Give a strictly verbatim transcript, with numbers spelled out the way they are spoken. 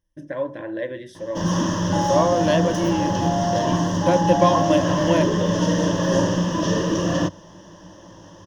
اتعودت على اللعيبة دي الصراحة. آه، اللعيبة دي يعني تلات أرباعهم أموات.